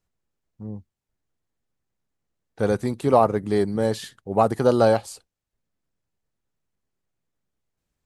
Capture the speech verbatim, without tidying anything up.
مم. تلاتين كيلو على الرجلين، ماشي، وبعد كده اللي هيحصل؟